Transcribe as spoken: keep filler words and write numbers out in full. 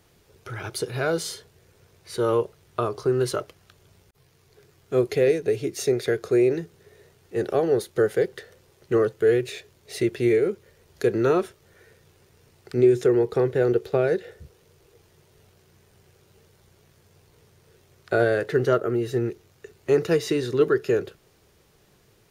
Perhaps it has. So I'll clean this up. Okay, the heat sinks are clean and almost perfect. Northbridge C P U, good enough. New thermal compound applied. Uh, it turns out I'm using anti-seize lubricant.